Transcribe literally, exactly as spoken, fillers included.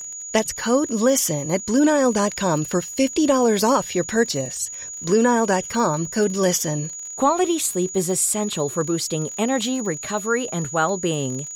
That's code LISTEN at Blue Nile dot com for fifty dollars off your purchase. Blue Nile dot com, code LISTEN. Quality sleep is essential for boosting energy, recovery, and well-being.